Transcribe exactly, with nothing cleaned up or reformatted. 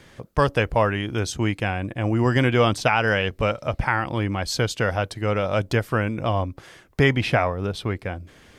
birthday party this weekend, and we were going to do it on Saturday, but apparently my sister had to go to a different um, baby shower this weekend.